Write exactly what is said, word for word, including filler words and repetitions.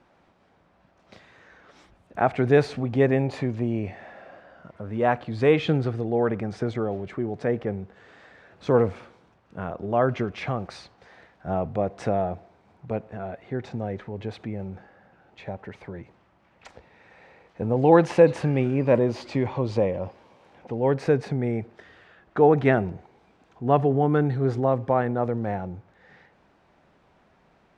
After this, we get into the, uh, the accusations of the Lord against Israel, which we will take in sort of uh, larger chunks. Uh, but uh, but uh, here tonight, we'll just be in chapter three. And the Lord said to me, that is to Hosea, the Lord said to me, go again, love a woman who is loved by another man,